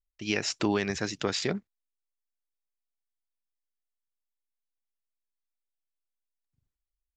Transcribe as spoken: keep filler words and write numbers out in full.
tú en esa situación?